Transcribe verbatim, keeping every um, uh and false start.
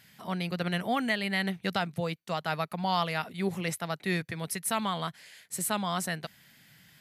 on niinku tämmöinen onnellinen, jotain voittoa tai vaikka maalia juhlistava tyyppi, mutta sitten samalla se sama asento